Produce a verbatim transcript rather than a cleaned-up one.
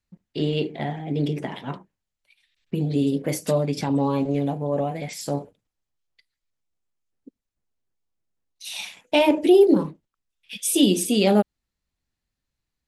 e eh, l'Inghilterra. Quindi questo, diciamo, è il mio lavoro adesso. E prima, sì, sì, allora